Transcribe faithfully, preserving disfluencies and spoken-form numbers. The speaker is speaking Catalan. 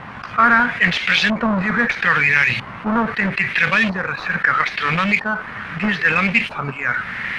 Ara ens presenta un llibre extraordinari, un autèntic treball de recerca gastronòmica dins de l'àmbit familiar.